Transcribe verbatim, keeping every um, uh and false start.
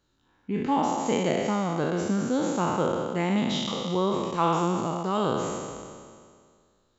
Reports said that some of the businesses suffered damage worth thousands of dollars